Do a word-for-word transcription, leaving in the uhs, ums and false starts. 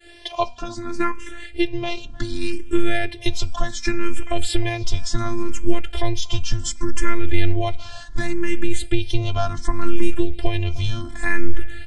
of prisoners. Now, it may be that it's a question of, of semantics, in other words, what constitutes brutality and what they may be speaking about it from a legal point of view, and